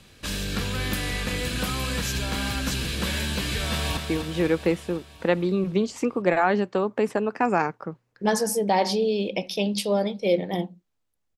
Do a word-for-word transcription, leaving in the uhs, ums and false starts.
Eu juro, eu penso, pra mim, vinte e cinco graus, já tô pensando no casaco. Na sua cidade é quente o ano inteiro, né?